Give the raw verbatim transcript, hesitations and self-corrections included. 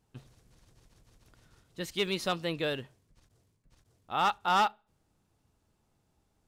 Just give me something good. Ah, ah.